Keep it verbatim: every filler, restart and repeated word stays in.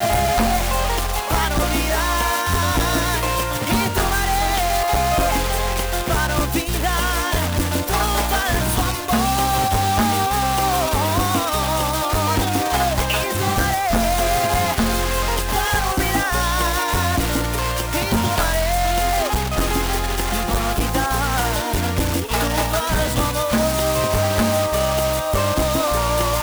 para olvidar y tomaré para olvidar total su amor y tomaré para olvidar y tomaré para olvidar total su amor.